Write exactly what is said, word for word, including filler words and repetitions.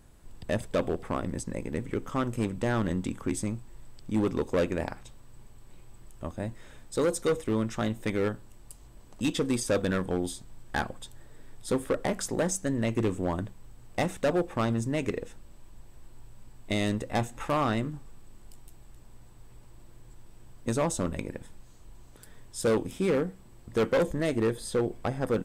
f double prime is negative, you're concave down and decreasing, you would look like that. Okay, so let's go through and try and figure each of these subintervals out. So for x less than negative one, f double prime is negative, and f prime is also negative. So here they're both negative, so I have a